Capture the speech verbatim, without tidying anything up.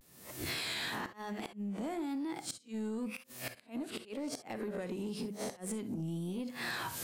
Um, and then to kind of cater to everybody who doesn't need